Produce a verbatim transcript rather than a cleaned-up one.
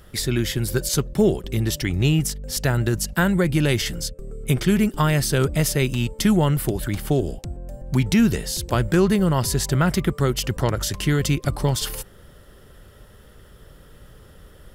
solutions that support industry needs, standards and regulations, including I S O S A E two one four three four. We do this by building on our systematic approach to product security across